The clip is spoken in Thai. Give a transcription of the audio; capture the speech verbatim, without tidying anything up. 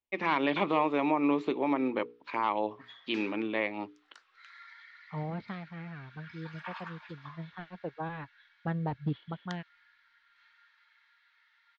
ไม่ทานเลยครับท้องแซลมอนรู้สึกว่ามันแบบคาวกลิ่นมันแรงอ๋อใช่ใช่ค่ะบางทีมันก็จะมีกลิ่นนิดนึงถ้าเกิดว่ามันแบบดิบมาก